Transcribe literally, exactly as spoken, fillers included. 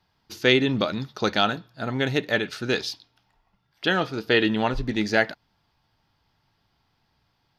Fade in button, click on it, and I'm going to hit edit for this. Generally for the fade in, you want it to be the exact